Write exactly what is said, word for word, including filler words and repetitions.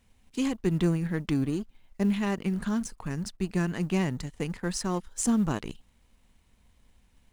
She had been doing her duty, and had in consequence begun again to think herself somebody.